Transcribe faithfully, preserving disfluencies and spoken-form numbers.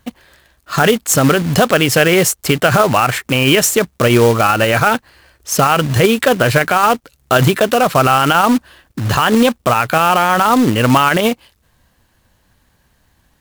हरित्समृद्धपरिसरे स्थितः वार्ष्णेयस्य प्रयोगालयः सार्धैकदशकात् अधिकतरफलानां धान्यप्राकाराणां निर्माणे